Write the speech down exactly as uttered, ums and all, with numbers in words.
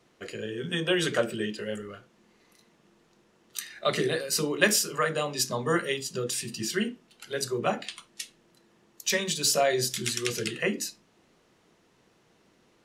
Okay, there is a calculator everywhere. Okay, so let's write down this number, eight dot five three. Let's go back. Change the size to zero point three eight.